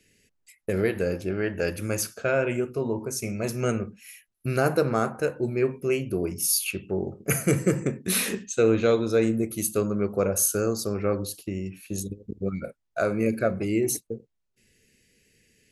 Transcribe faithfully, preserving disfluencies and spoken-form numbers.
É verdade, é verdade. Mas, cara, e eu tô louco assim. Mas, mano, nada mata o meu Play dois. Tipo, são jogos ainda que estão no meu coração, são jogos que fizeram a minha cabeça.